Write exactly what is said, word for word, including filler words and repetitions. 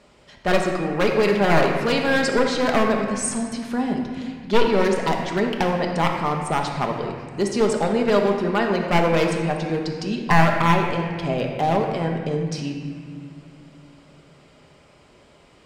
That is a great way to try out new flavors or share Element with a salty friend. Get yours at drinkelement.com slash probably. This deal is only available through my link, by the way, so you have to go to D R I N K L M N T